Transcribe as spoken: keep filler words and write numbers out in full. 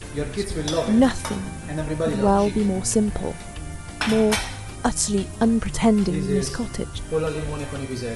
Your kids will love it. Nothing and everybody could well be more simple, more utterly unpretending than this cottage.